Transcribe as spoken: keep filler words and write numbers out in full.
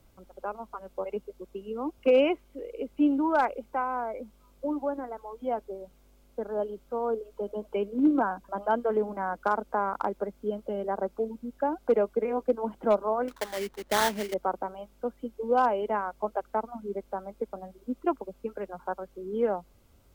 contactarnos con el Poder Ejecutivo, que es, eh, sin duda, está es muy buena la movida que se realizó el intendente Lima, mandándole una carta al presidente de la República, pero creo que nuestro rol como diputadas del departamento, sin duda, era contactarnos directamente con el ministro, porque siempre nos ha recibido